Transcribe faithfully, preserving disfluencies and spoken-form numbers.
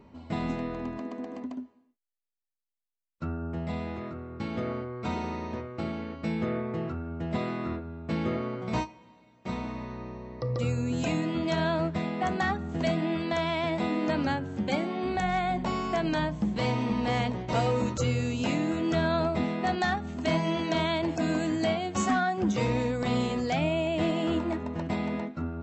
Do you know the Muffin Man, the Muffin Man, the Muffin Man? Oh, do you know the Muffin Man who lives on Drury Lane?